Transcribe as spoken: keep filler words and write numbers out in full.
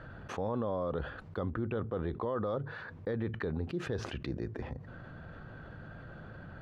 Phone اور computer پر record اور edit کرنے کی فیسلٹی دیتے ہیں۔